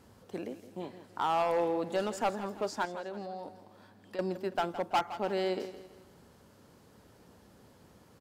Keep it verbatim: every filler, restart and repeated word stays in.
थिली आ जनसाधारण को सांगरे मु केमिति तांको पाखरे